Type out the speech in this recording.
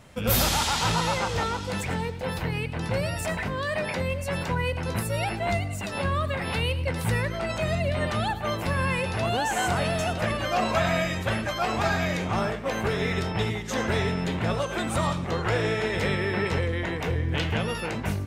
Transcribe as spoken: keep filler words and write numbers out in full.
Not the type to fate. Things are good and things are quaint, but see things you know there ain't could certainly give you an awful fright. What a sight! Take them away, take them away. I'm afraid it needs your aid. Pink elephants on parade. Pink elephants?